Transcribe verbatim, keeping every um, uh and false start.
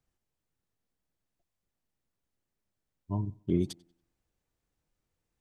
Ngon chị.